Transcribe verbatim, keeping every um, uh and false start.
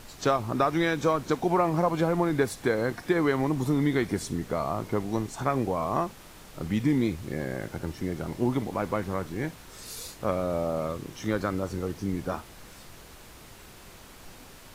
자, 나중에 저, 저 꼬부랑 할아버지 할머니 됐을 때 그때의 외모는 무슨 의미가 있겠습니까? 결국은 사랑과 믿음이 예, 가장 중요하지 않나. 오, 이게 뭐 말, 말 잘하지. 어, 중요하지 않나 생각이 듭니다.